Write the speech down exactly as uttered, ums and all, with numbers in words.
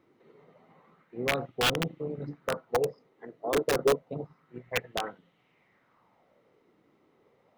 He was going to miss the place and all the good things he had learned.